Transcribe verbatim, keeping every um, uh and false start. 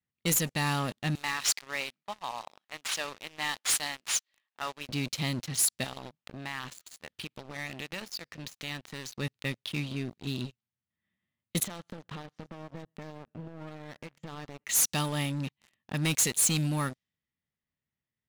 is about a masquerade ball. And so in that sense, uh, we do tend to spell the masks that people wear under those circumstances with the Q U E. It's also possible that the more exotic spelling uh, makes it seem more